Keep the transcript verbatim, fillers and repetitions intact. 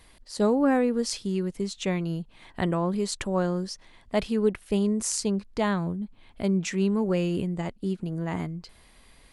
So weary was he with his journey and all his toils that he would fain sink down and dream away in that evening land.